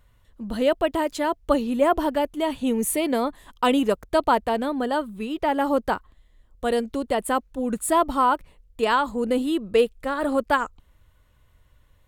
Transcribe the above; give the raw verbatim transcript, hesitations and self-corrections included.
भयपटाच्या पहिल्या भागातल्या हिंसेनं आणि रक्तपातानं मला वीट आला होता, परंतु त्याचा पुढचा भाग त्याहूनही बेकार होता.